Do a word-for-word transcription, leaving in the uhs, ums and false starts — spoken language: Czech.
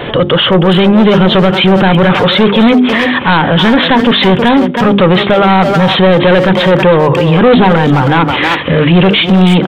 od osvobození vyhlazovacího tábora v Osvětimi a řada států světa proto vyslala své delegace do Jeruzaléma na výroční